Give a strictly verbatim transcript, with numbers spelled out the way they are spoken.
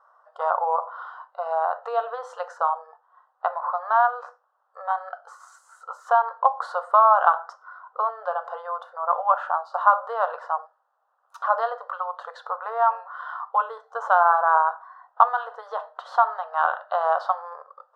Och eh, delvis liksom emotionellt, men sen också för att under en period för några år sedan så hade jag liksom hade jag lite blodtrycksproblem och lite så här, ja men lite hjärtkänningar eh, som